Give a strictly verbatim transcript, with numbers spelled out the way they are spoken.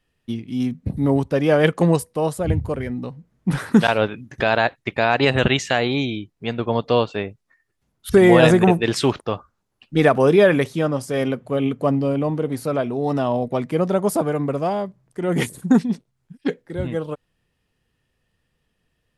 Y, y me gustaría ver cómo todos salen corriendo. Claro, te, cagará- te cagarías de risa ahí viendo cómo todos se, se Sí, mueren así de- como, del susto. mira, podría haber elegido, no sé, el- cual- cuando el hombre pisó la luna o cualquier otra cosa, pero en verdad creo que creo que